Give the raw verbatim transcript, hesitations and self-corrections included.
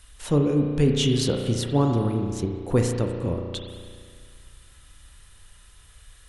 Follow pages of his wanderings in quest of God.